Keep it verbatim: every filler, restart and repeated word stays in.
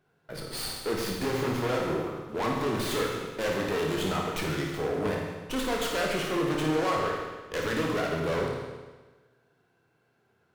It's different for everyone. One thing is certain, every day there's an opportunity for a win. Just like scratchers from the Virginia Lottery. Every day grab and go.